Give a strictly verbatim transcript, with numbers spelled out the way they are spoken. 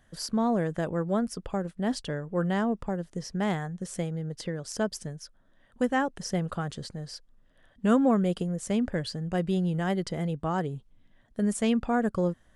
smaller that were once a part of Nestor were now a part of this man, the same immaterial substance, without the same consciousness, no more making the same person by being united to any body, than the same particle of